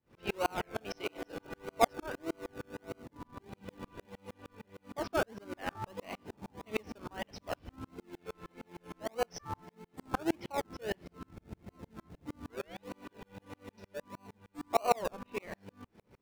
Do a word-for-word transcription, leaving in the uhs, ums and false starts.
you are, let me see, is it Horse Mountain? Horse Mountain is a map, okay. Maybe it's a minus button. Well, let's, how do we talk to it? Oh, up here.